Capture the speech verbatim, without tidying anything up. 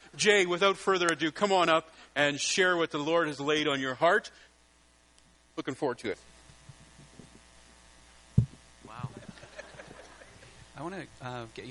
Jay, without further ado, come on up and share what the Lord has laid on your heart. Looking forward to it. Wow. I want to uh, get you